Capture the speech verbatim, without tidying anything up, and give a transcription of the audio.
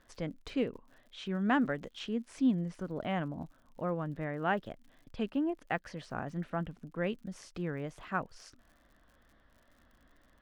instant, too, she remembered that she had seen this little animal, or one very like it, taking its exercise in front of the great mysterious house.